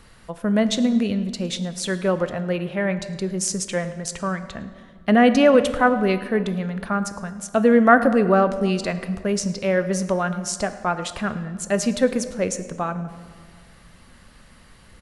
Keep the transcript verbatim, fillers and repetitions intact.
for mentioning the invitation of Sir Gilbert and Lady Harrington to his sister and Miss Torrington, an idea which probably occurred to him in consequence of the remarkably well-pleased and complacent air visible on his stepfather's countenance as he took his place at the bottom